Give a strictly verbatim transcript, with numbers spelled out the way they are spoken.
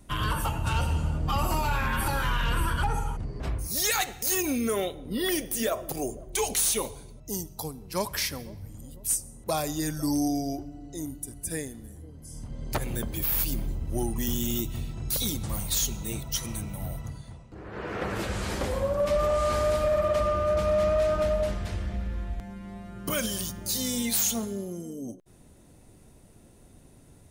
Yagino Media Production in conjunction with Bayelo Entertainment. Can there be film worry key my sune tunano? Balikisu